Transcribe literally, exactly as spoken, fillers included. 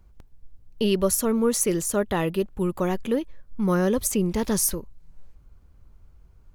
এই বছৰ মোৰ ছেলছৰ টাৰ্গেট পূৰ কৰাক লৈ মই অলপ চিন্তাত আছোঁ।